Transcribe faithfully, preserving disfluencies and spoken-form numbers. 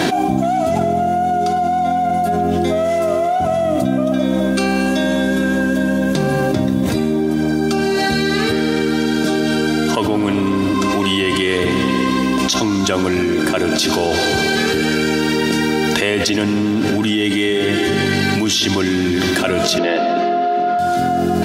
허공은 우리에게 청정을 가르치고 대지는 우리에게 무심을 가르치네.